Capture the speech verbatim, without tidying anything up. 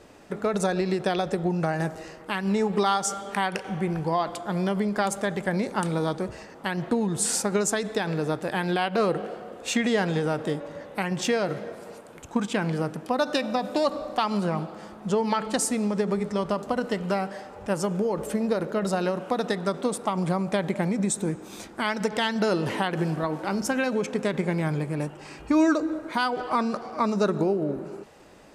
Cut झालेली त्याला ते गुंडाळण्यात. And new glass had been got, आणि नवीन काच त्या ठिकाणी आणला जातो. अँड टूल्स, सगळं साहित्य आणलं जातं. अँड लॅडर, शिडी आणली जाते. अँड चेअर, खुर्ची आणली जाते. परत एकदा तो तामझाम जो मागच्या सीनमध्ये बघितला होता, परत एकदा त्याचं बोट फिंगर कट झाल्यावर परत एकदा तोच तामझाम त्या ठिकाणी दिसतोय. And the candle had been brought, आणि सगळ्या गोष्टी त्या ठिकाणी आणल्या गेल्या आहेत. He would have an another go,